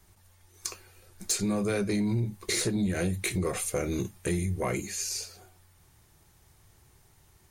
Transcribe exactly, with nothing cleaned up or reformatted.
Tynnodd e ddim lluniau cyn gorffen ei waith.